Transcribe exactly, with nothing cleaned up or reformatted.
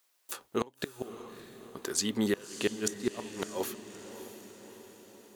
ruckte hoch, und der Siebenjährige riss die Augen auf.